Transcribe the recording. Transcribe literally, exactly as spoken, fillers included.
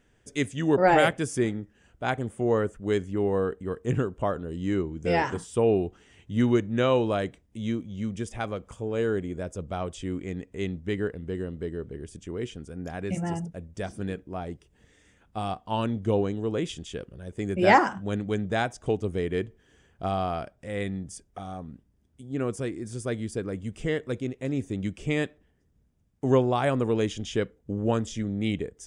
if you were right. practicing back and forth with your your inner partner, you, the, yeah. the soul, you would know like you you just have a clarity that's about you in in bigger and bigger and bigger and bigger situations, and that is Amen. Just a definite like uh, ongoing relationship. And I think that, that yeah. when when that's cultivated, uh, and um, you know, it's like it's just like you said, like you can't like in anything you can't rely on the relationship once you need it.